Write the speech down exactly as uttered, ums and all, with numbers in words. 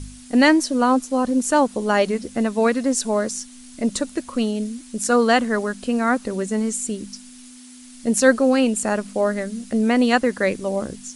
And then Sir Launcelot himself alighted and avoided his horse, and took the queen, and so led her where King Arthur was in his seat. And Sir Gawain sat afore him, and many other great lords.